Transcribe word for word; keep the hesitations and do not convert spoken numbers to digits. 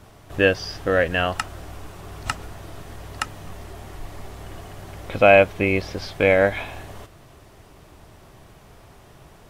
this for right now. Because I have these to spare.